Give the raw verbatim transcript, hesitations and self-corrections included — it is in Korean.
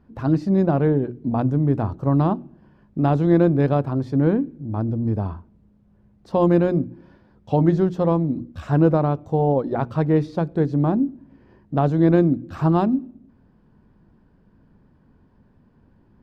당신이 나를 만듭니다. 그러나 나중에는 내가 당신을 만듭니다. 처음에는 거미줄처럼 가느다랗고 약하게 시작되지만 나중에는 강한